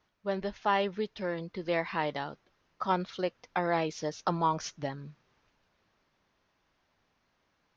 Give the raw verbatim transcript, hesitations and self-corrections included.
When the five return to their hideout, conflict arises amongst them.